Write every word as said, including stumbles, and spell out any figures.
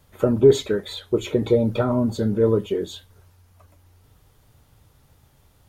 from districts which contain towns and villages.